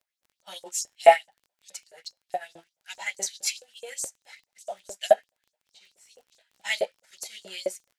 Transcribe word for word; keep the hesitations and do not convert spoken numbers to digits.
almost had particular um, I've had this for two years. It's almost done. I've had it for two years.